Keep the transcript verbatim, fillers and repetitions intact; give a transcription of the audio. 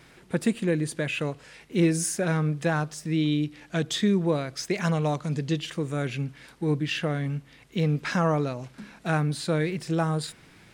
Particularly special is um, that the uh, two works, the analog and the digital version, will be shown in parallel. Um, so it allows